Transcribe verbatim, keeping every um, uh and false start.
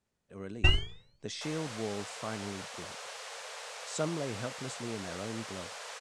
A relief, the shield wall finally broke. Some lay helplessly in their own blood.